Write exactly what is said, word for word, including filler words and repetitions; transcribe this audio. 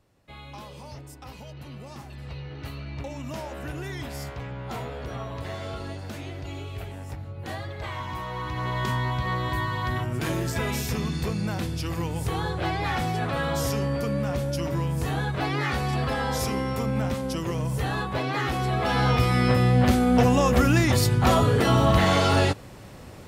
Our hearts are open wide. Oh Lord, release. Oh Lord, release the light. There's a supernatural, supernatural, supernatural, supernatural, supernatural, supernatural. Oh Lord, release. Oh Lord.